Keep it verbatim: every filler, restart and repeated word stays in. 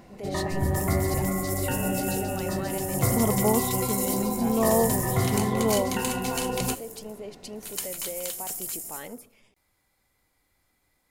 Deixar cincizeci de participanți.